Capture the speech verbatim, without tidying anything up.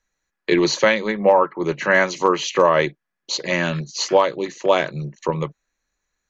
It was faintly marked with transverse stripes and slightly flattened from the